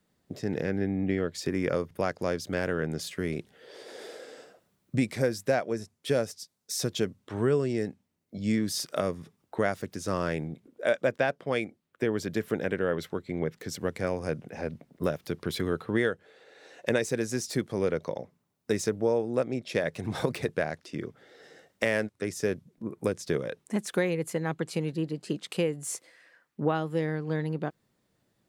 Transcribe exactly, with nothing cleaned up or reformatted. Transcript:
and in New York City of Black Lives Matter in the street, because that was just such a brilliant use of graphic design. At, at that point, there was a different editor I was working with because Raquel had, had left to pursue her career. And I said, is this too political? They said, well, let me check and we'll get back to you. And they said, let's do it. That's great. It's an opportunity to teach kids while they're learning about